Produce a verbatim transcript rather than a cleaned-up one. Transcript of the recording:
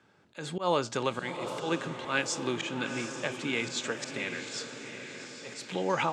as well as delivering a fully compliant solution that meets F D A strict standards. Explore how